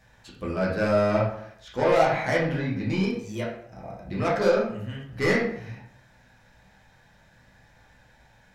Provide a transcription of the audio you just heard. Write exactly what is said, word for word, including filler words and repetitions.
Pelajar sekolah Henry Geni yep. uh, di Melaka. Mm-hmm. Okey.